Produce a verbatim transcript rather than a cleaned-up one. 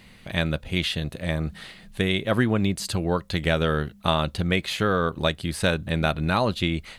and the patient, and they everyone needs to work together uh, to make sure, like you said in that analogy,